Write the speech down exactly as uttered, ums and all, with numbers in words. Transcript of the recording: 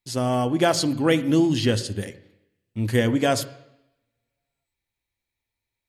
So we got some great news yesterday. Okay, we got